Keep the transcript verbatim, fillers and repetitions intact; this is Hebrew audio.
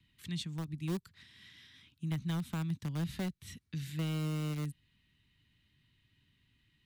לפני שבוע בדיוק, היא נתנה הופעה מטורפת, ו...